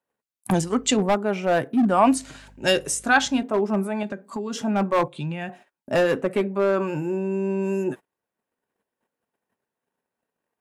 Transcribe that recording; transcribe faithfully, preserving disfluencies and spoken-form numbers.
Zwróćcie uwagę, że idąc, strasznie to urządzenie tak kołysze na boki, nie? Tak jakby